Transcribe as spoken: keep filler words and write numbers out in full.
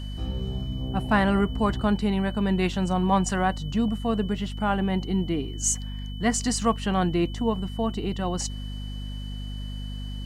A final report containing recommendations on Montserrat due before the British Parliament in days. Less disruption on day two of the forty-eight hours.